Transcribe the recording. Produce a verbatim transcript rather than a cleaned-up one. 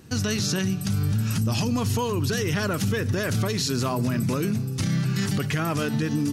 As they say, the homophobes, they had a fit, their faces all went blue. But Carver didn't